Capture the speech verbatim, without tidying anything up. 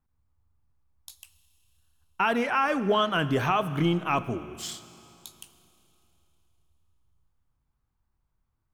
I dey eye one and dey have green apples.